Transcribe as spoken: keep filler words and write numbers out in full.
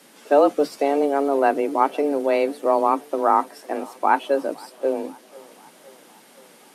Philip was standing on the levee, watching the waves roll off the rocks and the splashes of spume.